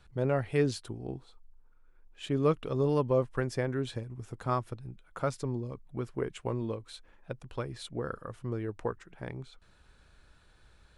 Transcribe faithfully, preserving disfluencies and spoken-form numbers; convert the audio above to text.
Men are his tools. She looked a little above Prince Andrew's head with the confident, accustomed look with which one looks at the place where a familiar portrait hangs.